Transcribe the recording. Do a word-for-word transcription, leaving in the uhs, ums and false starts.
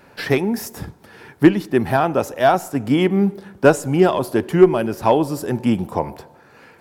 schenkst, will ich dem Herrn das Erste geben, das mir aus der Tür meines Hauses entgegenkommt.